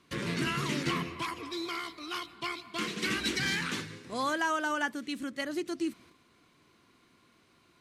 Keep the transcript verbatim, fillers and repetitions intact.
Hola, hola, hola, tutti fruteros y tutti...